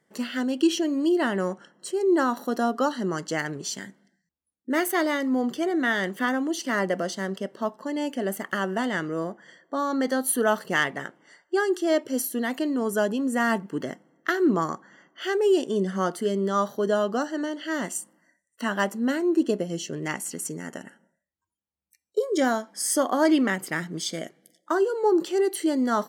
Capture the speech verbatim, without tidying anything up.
که همگیشون میرن و توی ناخودآگاه ما جمع میشن. مثلا ممکنه من فراموش کرده باشم که پاک‌کن کلاس اولم رو با مداد سوراخ کردم یا اینکه پستونک نوزادیم زرد بوده. اما همه اینها توی ناخودآگاه من هست. فقط من دیگه بهشون دسترسی ندارم. اینجا سوالی مطرح میشه. آیا ممکنه توی ناخودآگاه